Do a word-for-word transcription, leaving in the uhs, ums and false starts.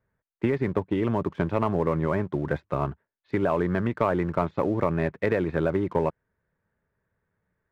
Tiesin toki ilmoituksen sanamuodon jo entuudestaan, sillä olimme Mikaelin kanssa uhranneet edellisellä viikolla